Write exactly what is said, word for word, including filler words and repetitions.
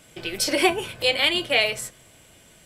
do today. In any case,